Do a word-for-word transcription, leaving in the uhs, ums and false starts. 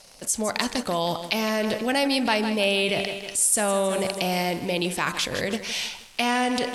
it's more ethical. And what I mean by made, sewn, and manufactured. And